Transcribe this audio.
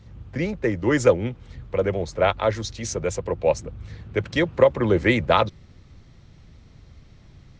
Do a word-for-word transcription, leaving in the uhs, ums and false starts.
trinta e dois a um para demonstrar a justiça dessa proposta. Até porque eu próprio levei dados